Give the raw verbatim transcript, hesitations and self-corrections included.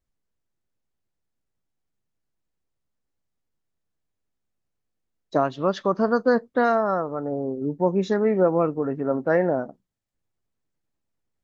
চাষবাস কথাটা তো একটা মানে রূপক হিসেবেই ব্যবহার করেছিলাম, তাই না?